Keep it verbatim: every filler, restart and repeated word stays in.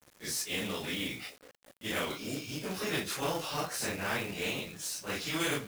who's in the league, you know, he, he completed twelve hucks in nine games. Like, he would have